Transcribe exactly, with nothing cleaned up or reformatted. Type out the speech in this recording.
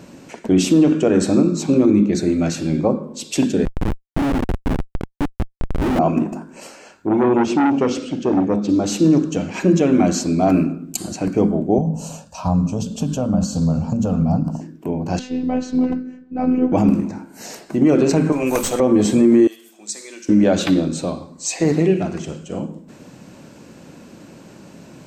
그리고 십육 절에서는 성령님께서 임하시는 것, 십칠 절에 나옵니다. 우리가 오늘 십육 절, 십칠 절 읽었지만 십육 절 한 절 말씀만 살펴보고 다음 주 십칠 절 말씀을 한 절만 또 다시 말씀을 나누려고 합니다. 이미 어제 살펴본 것처럼 예수님이 공생애를 준비하시면서 세례를 받으셨죠.